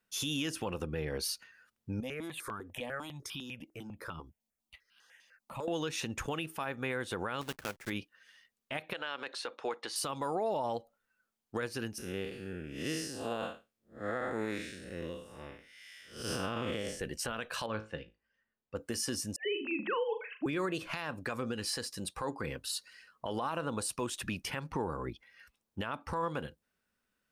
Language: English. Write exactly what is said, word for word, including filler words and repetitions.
He is one of the mayors. Mayors for a Guaranteed Income. Coalition, twenty-five mayors around the country. Economic support to some or all residents. That it's not a color thing, but this is insane. We already have government assistance programs. A lot of them are supposed to be temporary, not permanent.